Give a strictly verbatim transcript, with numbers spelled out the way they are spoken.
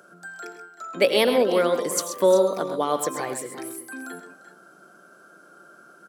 The animal world is full of wild surprises.